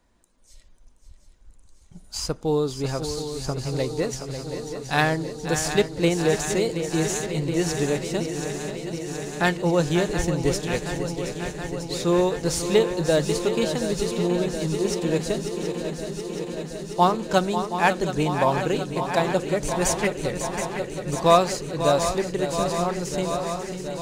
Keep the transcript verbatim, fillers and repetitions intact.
Suppose we have something like this, and the slip plane, let's say, is in this direction, and over here is in this direction. So the slip, the dislocation which is moving in this direction, on coming at the grain boundary, it kind of gets restricted because the slip direction is not the same.